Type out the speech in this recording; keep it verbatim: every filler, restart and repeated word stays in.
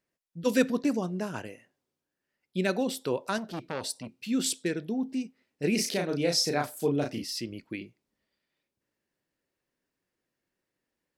Dove potevo andare? In agosto anche i posti più sperduti rischiano di essere affollatissimi qui.